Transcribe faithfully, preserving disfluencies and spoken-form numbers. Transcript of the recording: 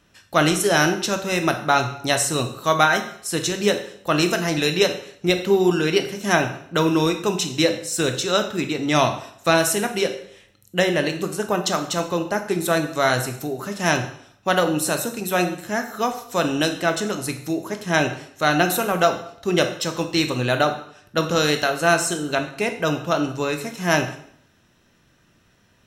Quản lý dự án cho thuê mặt bằng, nhà xưởng, kho bãi, sửa chữa điện, quản lý vận hành lưới điện, nghiệm thu lưới điện khách hàng, đấu nối công trình điện, sửa chữa thủy điện nhỏ và xây lắp điện. Đây là lĩnh vực rất quan trọng trong công tác kinh doanh và dịch vụ khách hàng. Hoạt động sản xuất kinh doanh khác góp phần nâng cao chất lượng dịch vụ khách hàng và năng suất lao động, thu nhập cho công ty và người lao động, đồng thời tạo ra sự gắn kết đồng thuận với khách hàng